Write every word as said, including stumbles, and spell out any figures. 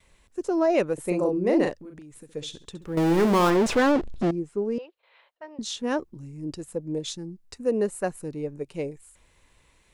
The delay of a single minute would be sufficient to bring your minds round easily and gently into submission to the necessity of the case.